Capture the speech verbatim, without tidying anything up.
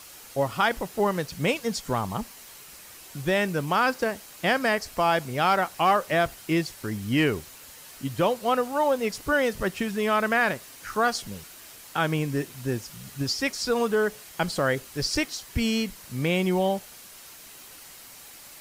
or high-performance maintenance drama, then the Mazda M X five Miata R F is for you. You don't want to ruin the experience by choosing the automatic. Trust me. I mean, the the, the six-cylinder, I'm sorry, the six-speed manual